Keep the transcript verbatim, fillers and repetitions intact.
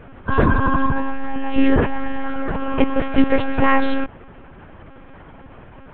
It's the Super Smash.